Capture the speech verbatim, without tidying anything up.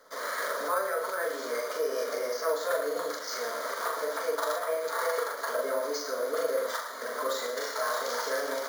Voglio ancora dire che eh, siamo solo all'inizio, perché chiaramente l'abbiamo visto venire nel corso dell'estate, naturalmente